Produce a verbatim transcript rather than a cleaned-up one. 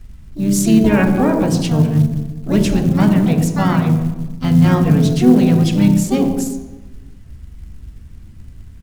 You see, there are four of us children, which with mother makes five, and now there is Julia, which makes six.